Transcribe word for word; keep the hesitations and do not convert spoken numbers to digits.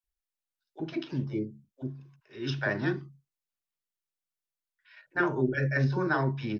O que é que metem? Espanha? Não, a, a zona alpina